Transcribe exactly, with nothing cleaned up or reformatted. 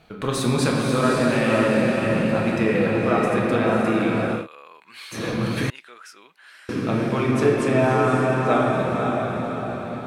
Proste musia byť zoradené, aby tie obrázky, ktoré na tých uh, sú, aby boli cca tam